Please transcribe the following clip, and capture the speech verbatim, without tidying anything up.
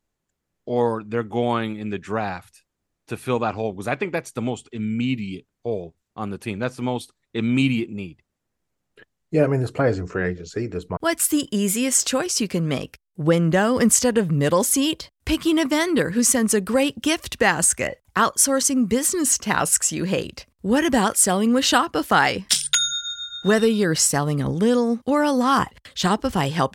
or they're going in the draft to fill that hole, because I think that's the most immediate hole on the team. That's the most immediate need. Yeah, I mean, there's players in free agency. There's my- What's the easiest choice you can make? Window instead of middle seat? Picking a vendor who sends a great gift basket? Outsourcing business tasks you hate? What about selling with Shopify? Whether you're selling a little or a lot, Shopify helps